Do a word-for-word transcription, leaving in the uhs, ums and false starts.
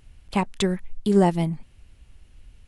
Chapter eleven.